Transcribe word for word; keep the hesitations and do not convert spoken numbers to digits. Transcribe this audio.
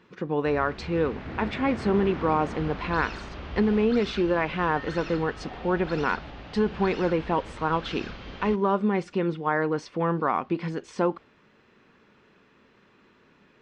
comfortable they are too. I've tried so many bras in the past, and the main issue that I have is that they weren't supportive enough, to the point where they felt slouchy. I love my Skims wireless form bra because it's so